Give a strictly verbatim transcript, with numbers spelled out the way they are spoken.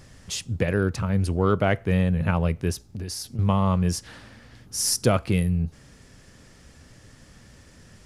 better times were back then, and how like this this mom is stuck in